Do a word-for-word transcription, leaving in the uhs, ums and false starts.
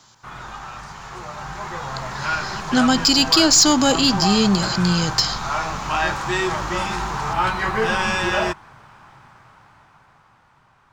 На материке особо и денег нет.